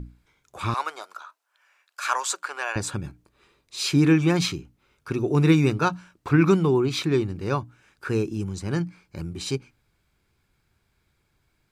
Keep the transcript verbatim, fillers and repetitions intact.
광화문 연가, 가로수 그늘 아래 서면, 시를 위한 시, 그리고 오늘의 유행가 붉은 노을이 실려 있는데요. 그의 이문세는 엠비씨